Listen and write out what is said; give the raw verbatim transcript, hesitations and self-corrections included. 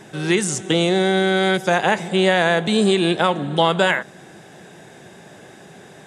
رزق فأحيا به الأرض بعد